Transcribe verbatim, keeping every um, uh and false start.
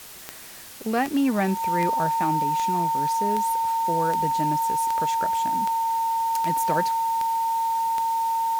Let me run through our foundational verses for the Genesis prescription. It starts